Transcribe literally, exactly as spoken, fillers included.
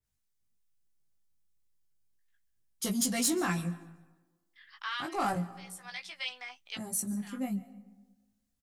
Dia vinte e dois de maio. Ah, Agora. é semana que vem, né? Eu É, vou semana que comprar. vem.